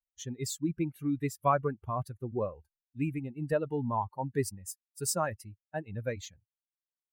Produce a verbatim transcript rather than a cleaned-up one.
is sweeping through this vibrant part of the world, leaving an indelible mark on business, society, and innovation.